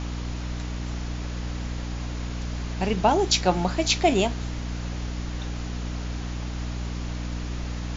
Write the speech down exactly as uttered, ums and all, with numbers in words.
рыбалочка в махачкале